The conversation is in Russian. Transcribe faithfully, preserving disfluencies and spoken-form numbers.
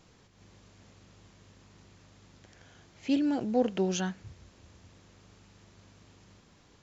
фильмы бурдужа